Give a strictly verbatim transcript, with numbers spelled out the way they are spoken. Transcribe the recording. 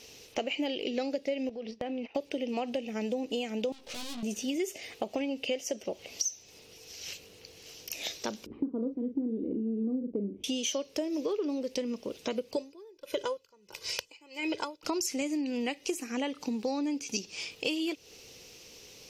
طب احنا اللونج تيرم جولز ده بنحطه للمرضى اللي عندهم ايه عندهم chronic diseases او chronic health problems. طب احنا خلاص عرفنا اللونج تيرم في شورت تيرم جول ولونج تيرم جول. طب الكومبوننت في الاوت كام بقى احنا بنعمل اوت كامز لازم نركز على الكومبوننت دي. ايه هي